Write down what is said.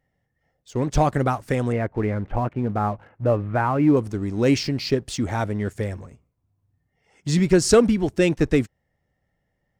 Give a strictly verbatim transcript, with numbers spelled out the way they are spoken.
So I'm talking about family equity. I'm talking about the value of the relationships you have in your family. You see, because some people think that they've